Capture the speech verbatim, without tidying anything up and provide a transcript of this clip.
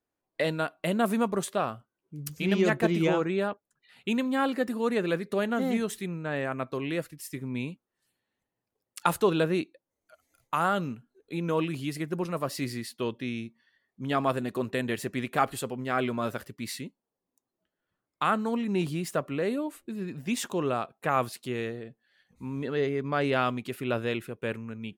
ένα, ένα βήμα μπροστά. Δύο, είναι μια τρία. κατηγορία. Είναι μια άλλη κατηγορία. Δηλαδή το ένα δύο ε. στην ε, Ανατολή αυτή τη στιγμή. Αυτό δηλαδή. Αν είναι όλοι υγιείς, γιατί δεν μπορείς να βασίζεις το ότι μια ομάδα είναι contenders επειδή κάποιος από μια άλλη ομάδα θα χτυπήσει. Αν όλοι είναι υγιείς στα play-off, δύσκολα Cavs και Miami και Φιλαδέλφια παίρνουν νίκες.